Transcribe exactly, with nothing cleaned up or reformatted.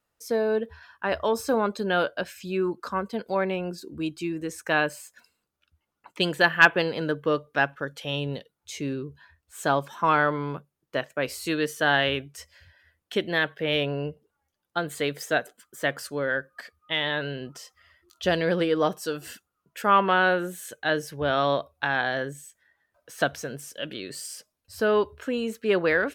episode. I also want to note a few content warnings. We do discuss things that happen in the book that pertain to self-harm, death by suicide, kidnapping, unsafe sex work, and generally lots of traumas as well as substance abuse. So please be aware of